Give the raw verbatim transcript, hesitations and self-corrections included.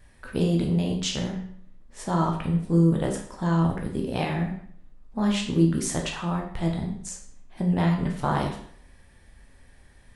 creating nature, soft and fluid as a cloud or the air. Why should we be such hard pedants and magnify